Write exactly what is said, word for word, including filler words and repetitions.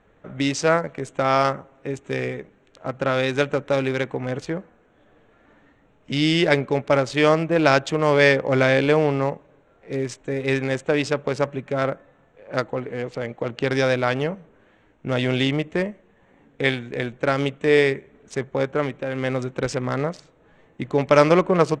Visa, que está este, a través del Tratado de Libre Comercio. Y en comparación de la H uno B o la L uno, este, en esta visa puedes aplicar a cual, o sea, en cualquier día del año, no hay un límite. El, el trámite se puede tramitar en menos de tres semanas. Y comparándolo con las otras